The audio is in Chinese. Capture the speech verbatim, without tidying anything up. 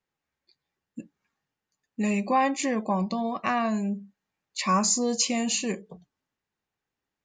累官至广东按察司佥事。